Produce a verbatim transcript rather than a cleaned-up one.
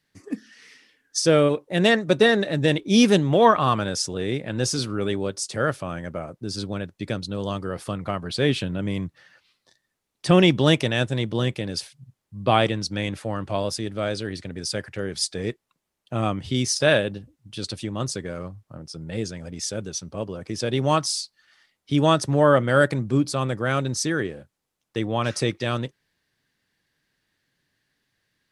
So, and then, but then, and then even more ominously, and this is really what's terrifying about this is when it becomes no longer a fun conversation. I mean, Tony Blinken, Anthony Blinken is Biden's main foreign policy advisor. He's going to be the Secretary of State. Um, he said just a few months ago, it's amazing that he said this in public. He said he wants, he wants more American boots on the ground in Syria. They want to take down the